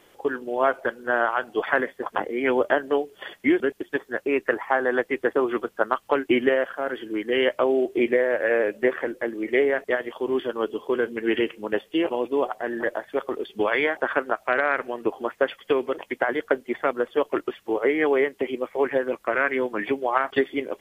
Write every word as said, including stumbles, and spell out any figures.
كل مواطن عنده حالة استثنائية، وأنه يثبت استثنائية الحالة التي تستوجب التنقل إلى خارج الولاية أو إلى داخل الولاية، يعني خروجا ودخولا من ولاية المنستير. موضوع الأسواق الأسبوعية اتخذنا قرار منذ خمسة عشر أكتوبر بتعليق انتصاب الأسواق الأسبوعية، وينتهي مفعول هذا القرار يوم الجمعة ثلاثين